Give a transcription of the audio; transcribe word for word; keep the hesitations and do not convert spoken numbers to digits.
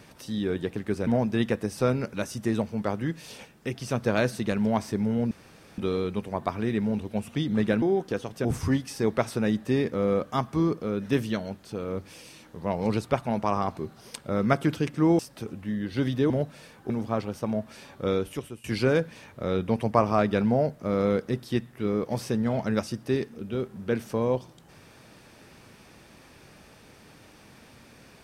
Il y a quelques années, Delicatessen, la Cité des Enfants Perdus, et qui s'intéresse également à ces mondes de, dont on va parler, les mondes reconstruits, mais également qui a sorti aux freaks et aux personnalités euh, un peu euh, déviantes. Euh, voilà, bon, j'espère qu'on en parlera un peu. Euh, Mathieu Triclot, du jeu vidéo, un ouvrage récemment euh, sur ce sujet, euh, dont on parlera également, euh, et qui est euh, enseignant à l'Université de Belfort.